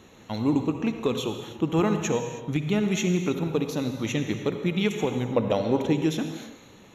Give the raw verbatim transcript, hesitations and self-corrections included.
Download ઉપર click કરશો તો ધોરણ છ વિજ્ઞાન વિષયની પ્રથમ પરીક્ષાનું ક્વેશ્ચન પેપર પીડીએફ ફોર્મેટમાં ડાઉનલોડ થઈ જશે।